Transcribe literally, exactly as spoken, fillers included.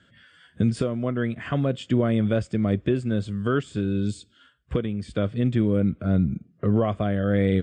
And so I'm wondering, how much do I invest in my business versus putting stuff into an, an, a Roth I R A